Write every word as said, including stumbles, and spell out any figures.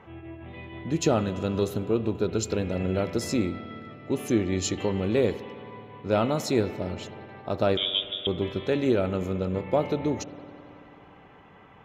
Dyqanit vendosin produkte të shtrenjta në lartësi, ku syri i shikon më lehtë, dhe ana si e thashtë, ata i produktet e lira në vende më pak të dukshme.